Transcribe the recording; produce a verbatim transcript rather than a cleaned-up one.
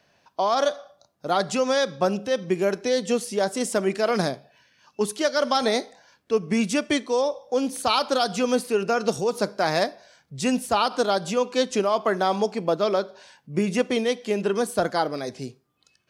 और राज्यों में बनते बिगड़ते जो सियासी समीकरण है उसकी अगर माने तो बीजेपी को उन सात राज्यों में सिरदर्द हो सकता है जिन सात राज्यों के चुनाव परिणामों की बदौलत बीजेपी ने केंद्र में सरकार बनाई थी।